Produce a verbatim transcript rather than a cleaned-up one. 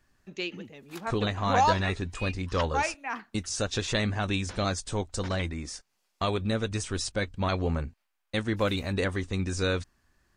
date with him. You have Kule High donated twenty dollars. Right now. It's such a shame how these guys talk to ladies. I would never disrespect my woman. Everybody and everything deserves